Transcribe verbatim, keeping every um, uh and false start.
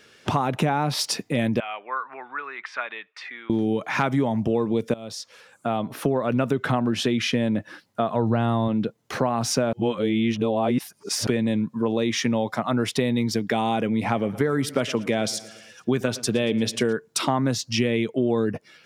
podcast, and uh, we're we're really excited to have you on board with us um, for another conversation uh, around process, spin and relational kind of understandings of God. And we have a very special guest with us today, Mister Thomas J. Oord.